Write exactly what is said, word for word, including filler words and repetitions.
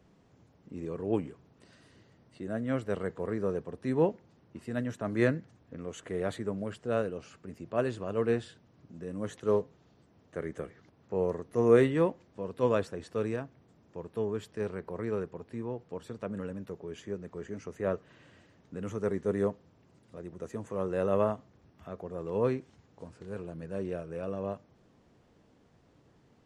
y de orgullo. cien años de recorrido deportivo y cien años también en los que ha sido muestra de los principales valores de nuestro territorio. Por todo ello, por toda esta historia, por todo este recorrido deportivo, por ser también un elemento de cohesión, de cohesión social de nuestro territorio, la Diputación Foral de Álava ha acordado hoy conceder la medalla de Álava